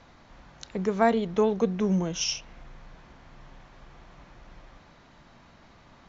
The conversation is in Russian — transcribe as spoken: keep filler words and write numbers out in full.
говори долго думаешь